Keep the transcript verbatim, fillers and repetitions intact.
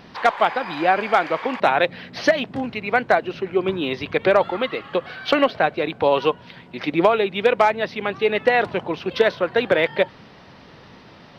scappata via arrivando a contare sei punti di vantaggio sugli omegnesi che però, come detto, sono stati a riposo. Il T D Volley di Verbania si mantiene terzo e col successo al tie break